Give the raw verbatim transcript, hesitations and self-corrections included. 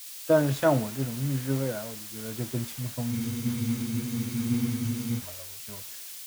但是像我这种预知未来，我就觉得就更轻松一点。好了，我就